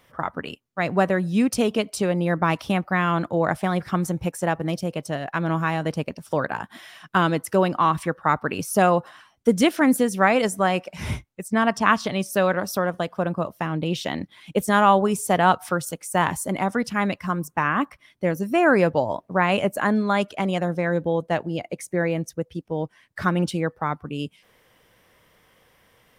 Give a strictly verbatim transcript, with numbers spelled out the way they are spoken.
property, right? Whether you take it to a nearby campground or a family comes and picks it up and they take it to, I'm in Ohio, they take it to Florida. Um, it's going off your property. So the difference is, right, is like, it's not attached to any sort of, sort of like quote unquote foundation. It's not always set up for success. And every time it comes back, there's a variable, right? It's unlike any other variable that we experience with people coming to your property,